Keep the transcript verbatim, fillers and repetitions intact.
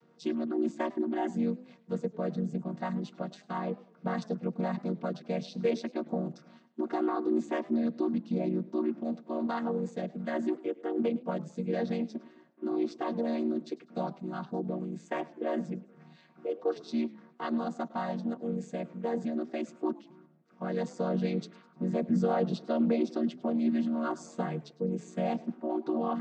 Time do Unicef no Brasil. Você pode nos encontrar no Spotify. Basta procurar pelo podcast Deixa Que Eu Conto. No canal do Unicef no YouTube, que é youtube ponto com barra Unicef Brasil. E também pode seguir a gente no Instagram e no TikTok, no arroba Unicef Brasil. E curtir a nossa página Unicef Brasil no Facebook. Olha só, gente, os episódios também estão disponíveis no nosso site, unicef ponto org.